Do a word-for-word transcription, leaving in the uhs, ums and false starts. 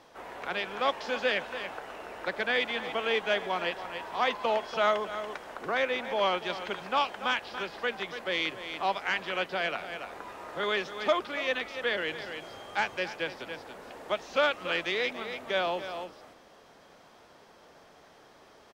And it looks as if the Canadians believe they've won it. I thought so. Raylene Boyle just could not match the sprinting speed of Angela Taylor, who is totally inexperienced at this distance. But certainly the England girls